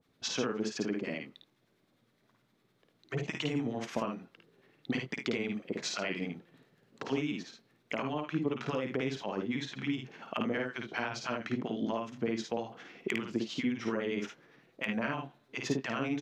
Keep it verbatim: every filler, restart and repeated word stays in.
service to the game. Make the game more fun. Make the game exciting. Please. I want people to play baseball. It used to be America's pastime. People loved baseball. It was the huge rave. And now it's a dying